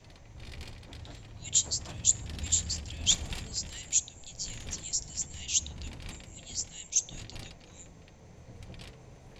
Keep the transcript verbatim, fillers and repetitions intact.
Очень страшно, очень страшно. Мы не знаем, что мне делать. Если знаешь, что такое, мы не знаем, что это такое.